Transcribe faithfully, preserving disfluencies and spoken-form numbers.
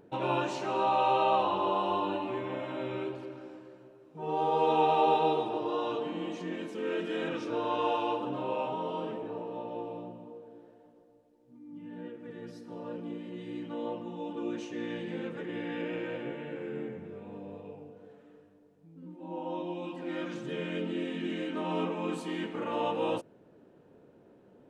право